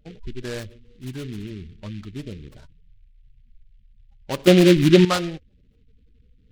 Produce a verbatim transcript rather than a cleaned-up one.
그들의 이름이 언급이 됩니다. 어떤 일을 이름만